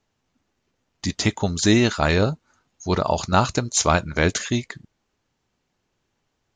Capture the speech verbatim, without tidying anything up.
Die Tecumseh-Reihe wurde auch nach dem Zweiten Weltkrieg